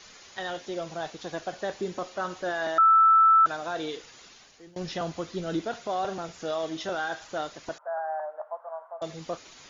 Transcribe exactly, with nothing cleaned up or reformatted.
Eh, ne avresti comprati, cioè se per te è più importante magari rinunci a un pochino di performance o viceversa, se per te le foto non sono tanto importanti.